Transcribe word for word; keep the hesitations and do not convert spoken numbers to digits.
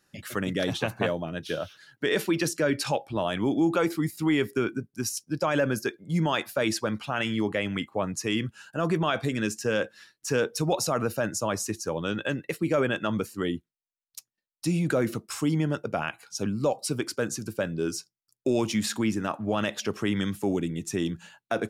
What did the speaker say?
for an engaged F P L manager. But if we just go top line, we'll, we'll go through three of the, the, the, the dilemmas that you might face when planning your game week one team. And I'll give my opinion as to, to, to what side of the fence I sit on. And, and if we go in at number three, do you go for premium at the back, so lots of expensive defenders, or do you squeeze in that one extra premium forward in your team at the